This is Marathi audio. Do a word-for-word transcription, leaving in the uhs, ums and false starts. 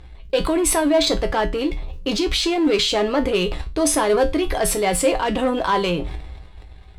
एकोणिसाव्या शतकातील इजिप्शियन वेश्यांमध्ये तो सार्वत्रिक असल्याचे आढळून आले.